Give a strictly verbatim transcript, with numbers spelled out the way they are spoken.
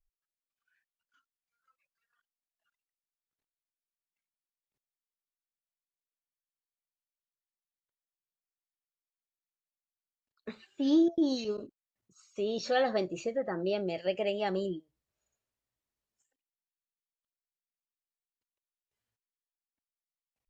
Sí, sí, yo a los veintisiete también me recreía mil.